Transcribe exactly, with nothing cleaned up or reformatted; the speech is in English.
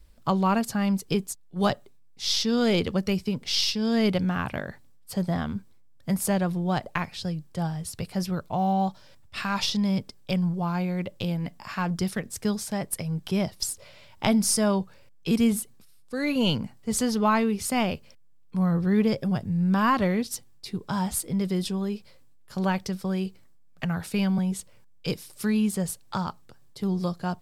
A lot of times it's what should, what they think should matter to them instead of what actually does, because we're all passionate and wired and have different skill sets and gifts. And so it is freeing. This is why we say we're rooted in what matters to us individually, collectively, and our families. It frees us up to look up